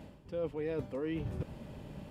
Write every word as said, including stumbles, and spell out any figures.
Tough, we had three.